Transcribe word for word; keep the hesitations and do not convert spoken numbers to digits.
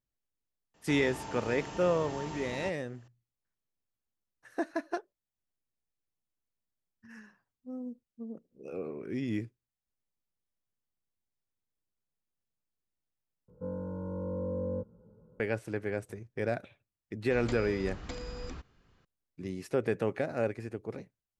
Sí, es correcto, muy bien. Uy. Pegaste, le pegaste. Era Gerald de Rivia. Listo, te toca. A ver qué se te ocurre.